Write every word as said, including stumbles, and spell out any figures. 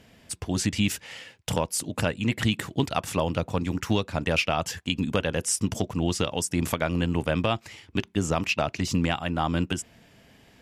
Positiv. Trotz Ukraine-Krieg und abflauender Konjunktur kann der Staat gegenüber der letzten Prognose aus dem vergangenen November mit gesamtstaatlichen Mehreinnahmen bis